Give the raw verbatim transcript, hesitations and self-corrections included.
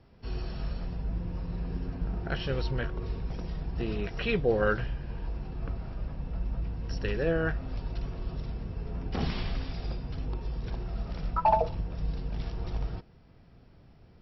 Actually, let's make the keyboard stay there.